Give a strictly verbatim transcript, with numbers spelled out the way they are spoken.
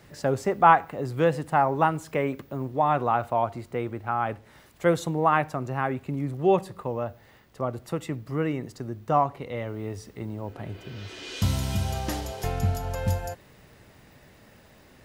So sit back as versatile landscape and wildlife artist David Hyde throws some light onto how you can use watercolour to add a touch of brilliance to the darker areas in your paintings.